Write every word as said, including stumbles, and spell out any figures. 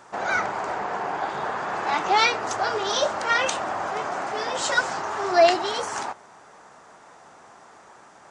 Okay, Mommy, can you show the ladies?